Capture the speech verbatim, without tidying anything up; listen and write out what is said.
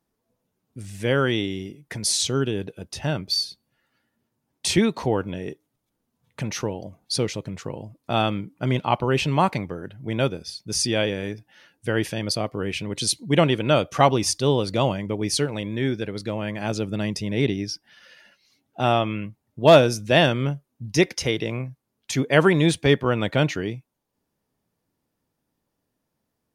very concerted attempts to coordinate control, social control. Um, I mean, Operation Mockingbird, we know this, the C I A, very famous operation, which is, we don't even know, it probably still is going, but we certainly knew that it was going as of the nineteen eighties, um, was them dictating to every newspaper in the country